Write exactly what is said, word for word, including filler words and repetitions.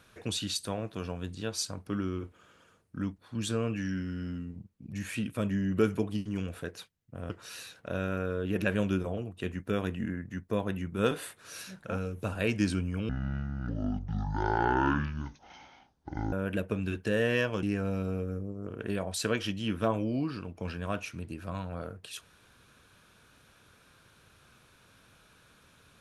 consistante, j'ai envie de dire. C'est un peu le, le cousin du, du, fi- enfin, du bœuf bourguignon, en fait. Euh, euh, Il y a de la viande dedans, donc il y a du porc et du, du porc et du bœuf. D'accord. Euh, pareil, des oignons, de l'ail, euh, de la pomme de terre. Et, euh, et alors, c'est vrai que j'ai dit vin rouge, donc en général, tu mets des vins euh, qui sont